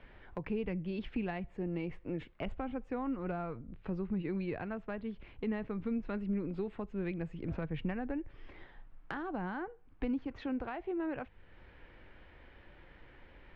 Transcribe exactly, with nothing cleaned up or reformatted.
okay, dann gehe ich vielleicht zur nächsten S-Bahn-Station oder versuche mich irgendwie andersweitig innerhalb von fünfundzwanzig Minuten so fortzubewegen, dass ich im Zweifel schneller bin. Aber bin ich jetzt schon drei, vier Mal mit auf